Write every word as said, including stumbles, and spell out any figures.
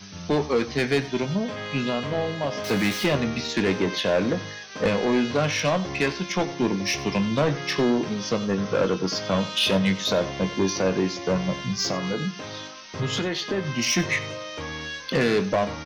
bu ÖTV durumu düzenli olmaz tabii ki, yani bir süre geçerli. E, o yüzden şu an piyasa çok durmuş durumda. Çoğu insanın elinde arabası kalmış, yani yükseltmek vesaire isteyen insanların. Bu süreçte düşük e, band